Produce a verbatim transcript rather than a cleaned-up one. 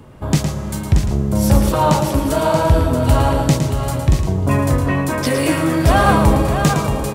So far from love.